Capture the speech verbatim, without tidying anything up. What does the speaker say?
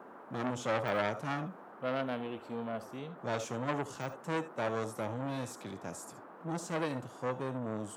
من مشتاق فراتم و من امیر کیوم هستیم و شما رو خط دوازدهم اسکریت هستیم. ما سر انتخاب موضوع